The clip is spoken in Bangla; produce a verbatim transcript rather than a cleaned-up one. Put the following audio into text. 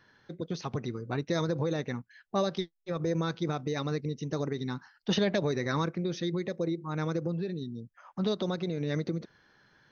প্রচুর সাপোর্টিভ হয়। বাড়িতে আমাদের ভয় লাগে কেন, বাবা কি ভাববে, মা কি ভাববে, আমাদেরকে নিয়ে চিন্তা করবে কিনা, তো সেটা একটা ভয় থাকে। আমার কিন্তু সেই ভয়টা পরি মানে আমাদের বন্ধুদের নিয়ে নিয়ে, অন্তত তোমাকে নিয়ে নিই আমি, তুমি